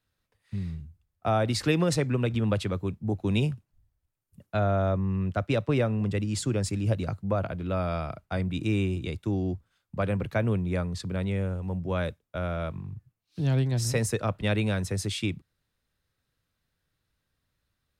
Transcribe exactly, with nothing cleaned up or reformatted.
Hmm. Uh, disclaimer, saya belum lagi membaca buku, buku ni. Um, tapi apa yang menjadi isu dan saya lihat di akhbar adalah I M D A, iaitu badan berkanun yang sebenarnya membuat um, penyaringan, sensor, uh, penyaringan, censorship